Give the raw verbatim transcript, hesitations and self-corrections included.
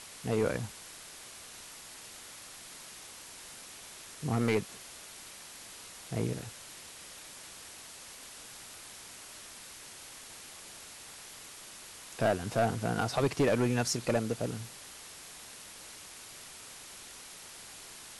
ايوه ايوه مهم جدا. ايوه ايوه فعلا فعلا فعلا اصحابي كتير قالوا لي نفس الكلام ده فعلا.